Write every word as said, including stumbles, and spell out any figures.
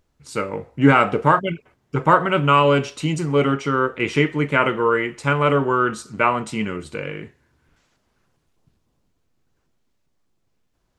So you have Department Department of Knowledge, Teens and Literature, a shapely category, ten letter words, Valentino's Day.